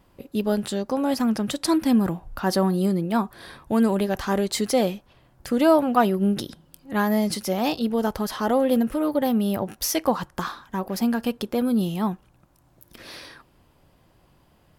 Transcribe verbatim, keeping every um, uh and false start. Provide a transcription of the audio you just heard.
이번 주 꿈을 상점 추천템으로 가져온 이유는요. 오늘 우리가 다룰 주제, 두려움과 용기라는 주제에 이보다 더 잘 어울리는 프로그램이 없을 것 같다라고 생각했기 때문이에요.